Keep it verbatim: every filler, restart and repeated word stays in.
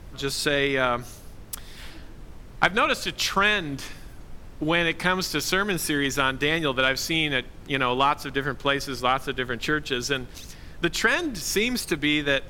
Just say, um, I've noticed a trend when it comes to sermon series on Daniel that I've seen at, you know, lots of different places, lots of different churches, and the trend seems to be that